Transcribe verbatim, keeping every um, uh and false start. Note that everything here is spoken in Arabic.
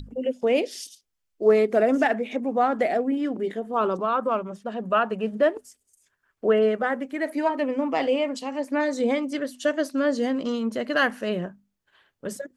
دول اخوات، وطالعين بقى بيحبوا بعض قوي وبيخافوا على بعض وعلى مصلحة بعض جدا. وبعد كده في واحدة منهم بقى اللي هي مش عارفة اسمها جيهان دي، بس مش عارفة اسمها جيهان ايه، انت اكيد عارفاها. بس